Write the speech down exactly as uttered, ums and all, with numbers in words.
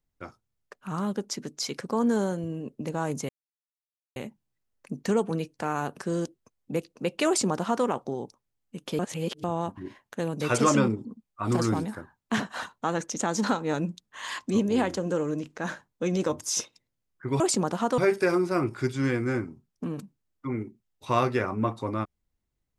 아, 그치, 그치. 그거는 내가 이제 들어보니까 그 몇, 몇 개월씩마다 하더라고. 이렇게 세서 음, 그리고 내 자주 체중 하면 안 자주 하면 오르니까. 맞았지. 자주 하면 어, 미미할 어. 정도로 오르니까 의미가 없지. 그거 개월씩마다 하더. 할 때 항상 그 주에는 응. 좀 과하게 안 맞거나